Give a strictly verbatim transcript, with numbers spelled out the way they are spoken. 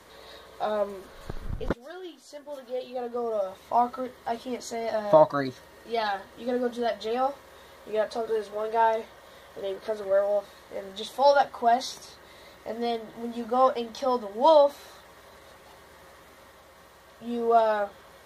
Um, it's really simple to get. You gotta go to Falkreath. I can't say it. Uh, Falkreath. Yeah, you gotta go to that jail. You gotta talk to this one guy, and he becomes a werewolf. And just follow that quest. And then when you go and kill the wolf, you uh,